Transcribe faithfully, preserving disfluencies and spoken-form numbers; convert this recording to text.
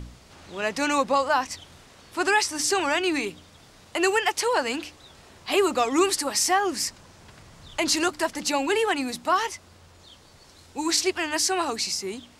Well, I don't know about that. For the rest of the summer, anyway. In the winter too, I think. Hey, we got rooms to ourselves. And she looked after John Willie when he was bad. We were sleeping in a summer house, you see.